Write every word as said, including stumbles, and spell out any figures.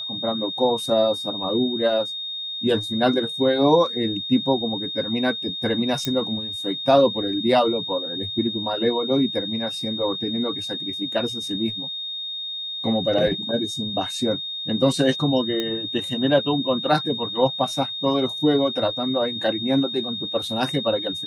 comprando cosas, armaduras, y al final del juego el tipo como que termina, te- termina siendo como infectado por el diablo, por el espíritu malévolo, y termina siendo, teniendo que sacrificarse a sí mismo, como para Sí. evitar esa invasión. Entonces es como que te genera todo un contraste porque vos pasás todo el juego tratando, encariñándote con tu personaje para que al